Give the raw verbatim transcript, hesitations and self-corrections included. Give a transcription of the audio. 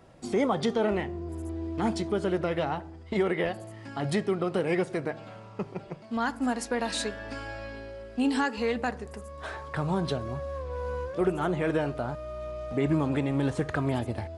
Same ಅಜ್ಜಿ ಥರನೇ. ನಾನು ಚಿಕ್ಕ ವಯಸ್ಸಲ್ಲಿದ್ದಾಗ ಇವ್ರಿಗೆ ಅಜ್ಜಿ ತುಂಡು ಅಂತ ರೇಗಿಸ್ತಿದ್ದೆ. ಮಾತು ಮರೆಸ್ಬೇಡ ಶ್ರೀ, ನೀನು ಹಾಗೆ ಹೇಳ್ಬಾರ್ದಿತ್ತು. ಕಮಾನ್ ಜಾನು, ನೋಡು ನಾನು ಹೇಳಿದೆ ಅಂತ ಬೇಬಿ ಮಮ್ಗೆ ನಿನ್ನ ಮೇಲೆ ಸಿಟ್ಟು ಕಮ್ಮಿ ಆಗಿದೆ.